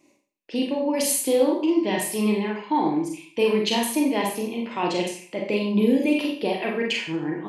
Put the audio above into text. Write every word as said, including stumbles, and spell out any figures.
People were still investing in their homes. They were just investing in projects that they knew they could get a return